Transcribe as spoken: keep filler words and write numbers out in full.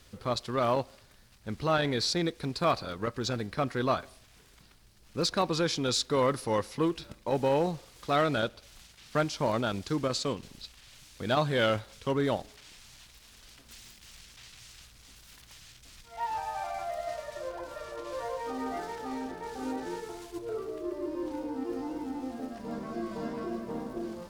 Pastoral, implying a scenic cantata representing country life. This composition is scored for flute, oboe, clarinet, French horn, and two bassoons. We now hear Tourbillon.